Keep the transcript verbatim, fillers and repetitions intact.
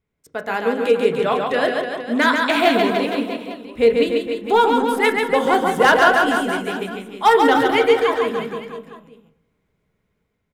اسپتالوں کے یہ ڈاکٹر نااہل ہوتے ہیں، پھر بھی وہ مجھ سے بہت زیادہ فیس لیتے ہیں اور نخرے دکھاتے ہیں۔